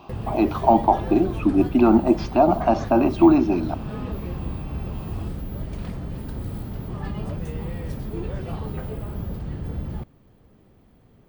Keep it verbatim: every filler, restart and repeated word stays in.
Être emporté sous des pylônes externes installés sous les ailes.